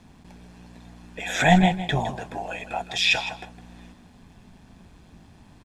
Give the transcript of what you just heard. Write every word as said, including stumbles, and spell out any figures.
A friend had told the boy about the shop.